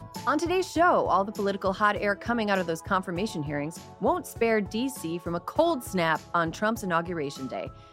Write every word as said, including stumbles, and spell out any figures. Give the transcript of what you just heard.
On today's show, all the political hot air coming out of those confirmation hearings won't spare D C from a cold snap on Trump's inauguration day.